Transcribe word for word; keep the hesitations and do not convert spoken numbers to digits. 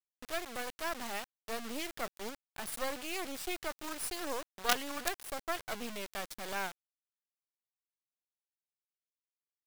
हुनकर बड़का भाई रणधीर कपूर आ स्वर्गीय ऋषि कपूर सेहो बॉलीवुडक सफल अभिनेता छलाह।